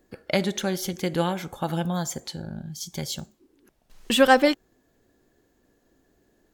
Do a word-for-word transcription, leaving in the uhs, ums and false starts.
Aide-toi le ciel t'aidera, je crois vraiment à cette euh, citation. Je rappelle